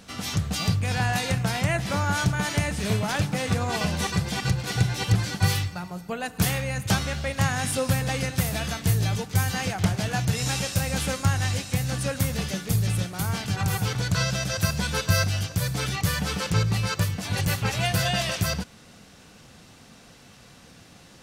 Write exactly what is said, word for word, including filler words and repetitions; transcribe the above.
En Quebrada y el maestro amaneció igual que yo. Vamos por las previas, también peinadas, sube la hielera, también la bucana. Y apaga la prima que traiga a su hermana y que no se olvide que el fin de semana.